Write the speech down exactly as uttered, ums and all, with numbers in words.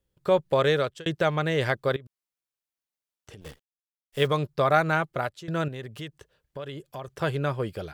ଙ୍କ ପରେ ରଚୟିତାମାନେ ଏହା କରିଥିଲେ, ଏବଂ ତରାନା ପ୍ରାଚୀନ ନିର୍ଗିତ୍ ପରି ଅର୍ଥହୀନ ହୋଇଗଲା ।